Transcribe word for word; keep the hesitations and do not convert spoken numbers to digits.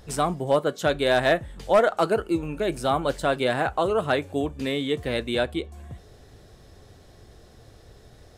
Exam बहुत अच्छा गया है। और अगर उनका एग्ज़ाम अच्छा गया है, अगर हाई कोर्ट ने ये कह दिया कि